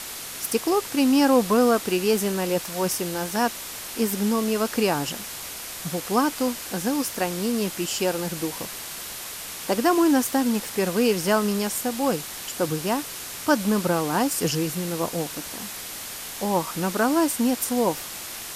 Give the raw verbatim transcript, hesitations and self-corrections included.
Стекло, к примеру, было привезено лет восемь назад из Гномьего Кряжа в уплату за устранение пещерных духов. Тогда мой наставник впервые взял меня с собой, чтобы я поднабралась жизненного опыта. Ох, набралась нет слов.